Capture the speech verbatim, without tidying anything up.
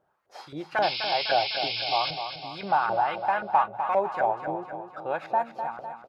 其站台的顶房以马来甘榜高脚屋和山墙